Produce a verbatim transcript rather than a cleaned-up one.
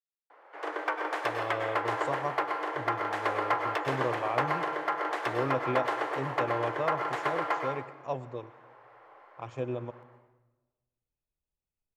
أنا بانصحك بال بالخبرة اللي عندي، وباقول لك لأ، أنت لو هتعرف تشارك، شارك أفضل، عشان لمّا